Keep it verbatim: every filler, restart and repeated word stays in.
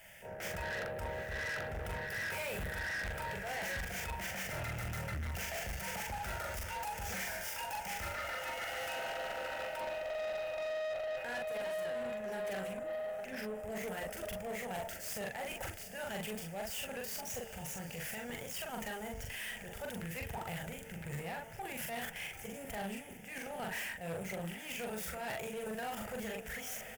Bonjour à toutes, bonjour à tous, à l'écoute de Radio Gauloise sur le cent sept virgule cinq F M et sur internet le w w w point r d w a point f r. C'est l'interview du jour. Euh, aujourd'hui, je reçois Éléonore, co-directrice